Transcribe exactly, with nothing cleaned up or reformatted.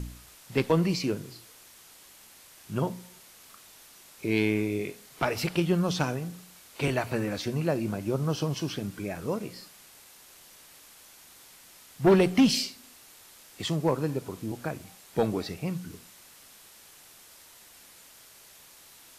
de condiciones, ¿no? Eh, parece que ellos no saben que la Federación y la DIMAYOR no son sus empleadores. Buletich es un jugador del Deportivo Cali, pongo ese ejemplo.